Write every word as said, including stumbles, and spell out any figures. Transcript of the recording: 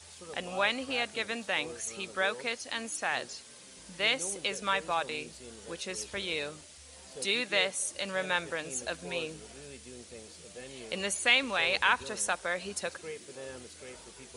And when he had given thanks, he broke it and said, "This is my body, which is for you. Do this in remembrance of me." In the same way, after supper, he took